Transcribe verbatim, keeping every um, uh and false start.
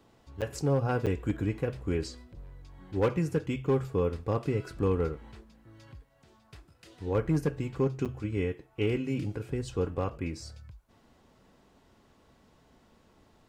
Let's now have a quick recap quiz. What is the T-code for Puppy Explorer? What is the T-code to create A L E interface for Bappies?